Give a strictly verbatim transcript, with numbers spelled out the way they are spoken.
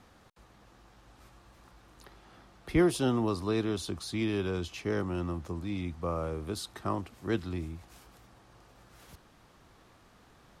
Pearson was later succeeded as chairman of the league by Viscount Ridley.